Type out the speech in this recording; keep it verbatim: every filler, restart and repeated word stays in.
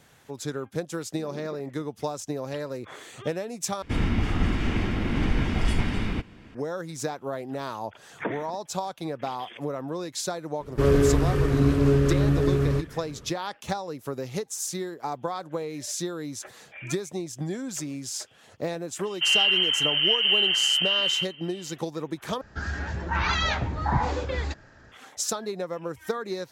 Tutor, Pinterest Neil Haley, and Google Plus Neil Haley. And anytime where he's at right now, we're all talking about what I'm really excited to welcome the celebrity, Dan DeLuca. He plays Jack Kelly for the hit ser- uh, Broadway series Disney's Newsies, and it's really exciting. It's an award-winning smash hit musical that'll be coming Sunday, November thirtieth.